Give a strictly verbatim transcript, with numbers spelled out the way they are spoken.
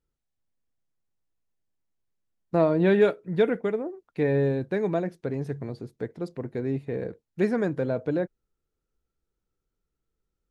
No, yo, yo, yo recuerdo que tengo mala experiencia con los espectros porque dije, precisamente la pelea